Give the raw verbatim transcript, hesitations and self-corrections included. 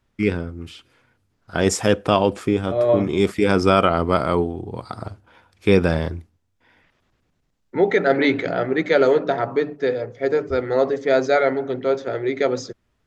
فيها مش عايز حتة اقعد فيها تكون اه، ايه، فيها زرع بقى وكده يعني. ممكن امريكا. امريكا لو انت حبيت في حتة مناطق فيها زرع ممكن تقعد في امريكا، بس